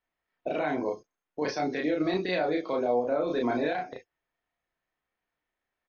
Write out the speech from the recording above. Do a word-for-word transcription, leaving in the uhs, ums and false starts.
Rango, pues anteriormente había colaborado de manera